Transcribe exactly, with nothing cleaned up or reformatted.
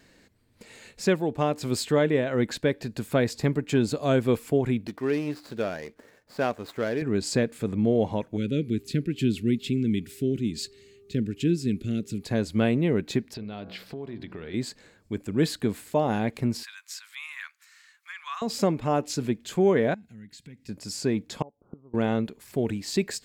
Several parts of Australia are expected to face temperatures over forty degrees today. South Australia is set for the more hot weather, with temperatures reaching the mid-forties. Temperatures in parts of Tasmania are tipped to nudge forty degrees, with the risk of fire considered severe. Meanwhile, some parts of Victoria are expected to see tops of around forty-six